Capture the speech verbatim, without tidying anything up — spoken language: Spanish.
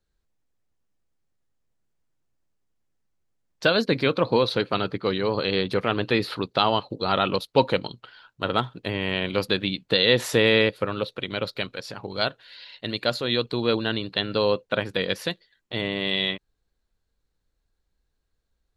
¿Sabes de qué otro juego soy fanático yo? Eh, yo realmente disfrutaba jugar a los Pokémon, ¿verdad? Eh, los de D- DS fueron los primeros que empecé a jugar. En mi caso, yo tuve una Nintendo tres D S.